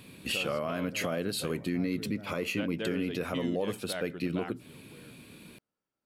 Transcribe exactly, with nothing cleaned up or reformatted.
show I am a trader, so we do need to be patient. We do need to have a lot of perspective. Look at